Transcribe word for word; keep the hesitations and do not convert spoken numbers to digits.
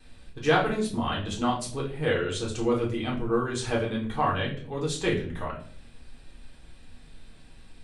The Japanese mind does not split hairs as to whether the emperor is heaven incarnate or the state incarnate.